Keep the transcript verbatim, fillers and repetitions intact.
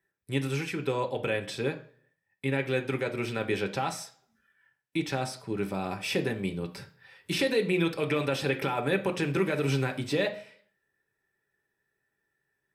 Nie dorzucił do obręczy i nagle druga drużyna bierze czas i czas, kurwa, siedem minut. I siedem minut oglądasz reklamy, po czym druga drużyna idzie